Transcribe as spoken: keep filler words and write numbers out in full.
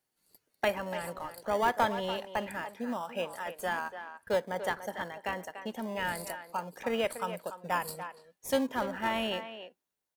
ไปทำงานก่อนเพราะว่าตอนนี้ปัญหาที่หมอเห็นอาจจะเกิดมาจากสถานการณ์จากที่ทำงานจากความเครียดความกดดันซึ่งทำให้